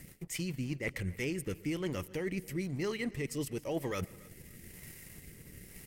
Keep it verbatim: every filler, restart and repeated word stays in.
T V that conveys the feeling of thirty-three million pixels with over a